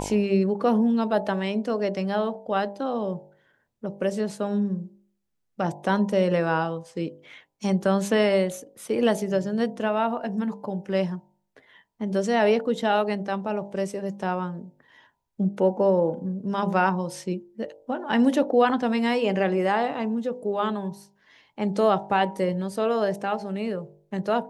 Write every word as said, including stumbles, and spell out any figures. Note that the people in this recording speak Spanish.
Si buscas un apartamento que tenga dos cuartos, los precios son bastante elevados, sí. Entonces, sí, la situación del trabajo es menos compleja. Entonces, había escuchado que en Tampa los precios estaban un poco más bajos, sí. Eh, Bueno, hay muchos cubanos también ahí. En realidad hay muchos cubanos en todas partes, no solo de Estados Unidos, en todas